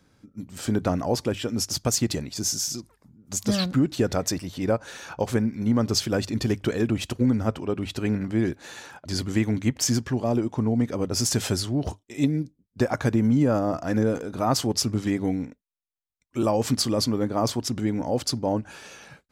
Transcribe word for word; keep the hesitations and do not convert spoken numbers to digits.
findet da ein Ausgleich statt. Das, das passiert ja nicht. Das ist Das, das ja. spürt ja tatsächlich jeder, auch wenn niemand das vielleicht intellektuell durchdrungen hat oder durchdringen will. Diese Bewegung gibt's, diese plurale Ökonomik, aber das ist der Versuch, in der Academia eine Graswurzelbewegung laufen zu lassen oder eine Graswurzelbewegung aufzubauen,